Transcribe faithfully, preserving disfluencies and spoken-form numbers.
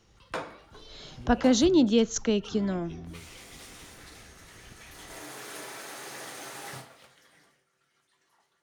покажи недетское кино